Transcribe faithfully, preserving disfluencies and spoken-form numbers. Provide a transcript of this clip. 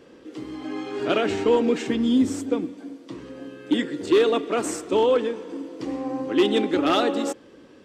Хорошо машинистам, их дело простое, в Ленинграде